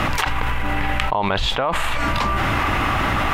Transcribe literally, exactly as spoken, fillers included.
all my stuff.